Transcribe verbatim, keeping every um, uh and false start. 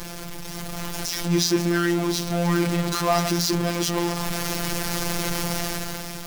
Yusuf Neri was born in Caracas, Venezuela.